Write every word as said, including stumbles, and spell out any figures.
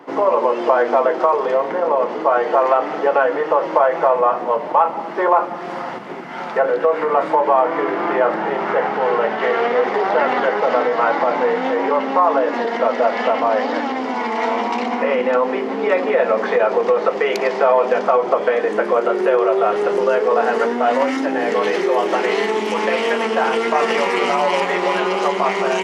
Kolmospaikalle Kalli on nelospaikalla ja näin vitospaikalla on Mattila. Ja nyt on kyllä kovaa kyytiä itse kullekin. Sitten välimäipäin ei, ei ole talennutta tässä vaiheessa. Ei, ne on pitkiä kierroksia, kun tuossa piikissä on ja taustapeilistä koetat seurata, että tuleeko lähemmäs tai loitteneeko niin tuolta, niin, mutta ei se mitään. Paljon kyllä ollut niin monessa topassa.